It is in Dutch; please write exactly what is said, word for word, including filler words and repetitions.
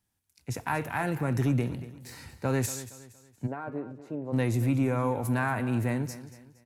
is uiteindelijk maar drie dingen. Dat is na het zien van deze video of na een event